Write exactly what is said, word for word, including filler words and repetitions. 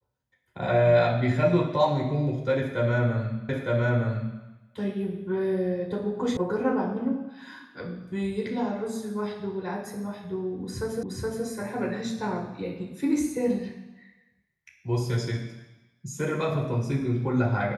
آآ بيخلّوا الطعم يكون مختلف تمامًا، تمامًا. طيب آه، طب والكشري باجرّب أعمله بيطلع الرز لوحده والعدس لوحده والصلصة والصلصة الصراحة ما لهاش طعم، يعني فين السر؟ بُصّي يا ستّي، السر بقى في التنسيق بين كل حاجة.